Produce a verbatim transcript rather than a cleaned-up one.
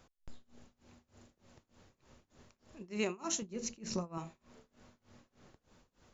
две маши детские слова